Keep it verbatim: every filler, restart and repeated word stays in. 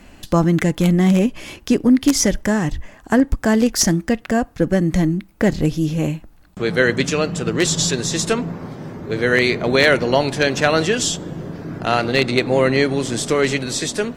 पॉवेन का कहना है कि उनकी सरकार अल्पकालिक संकट का प्रबंधन कर रही है। We're very vigilant to the risks in the system. We're very aware of the long-term challenges and the need to get more renewables and storage into the system.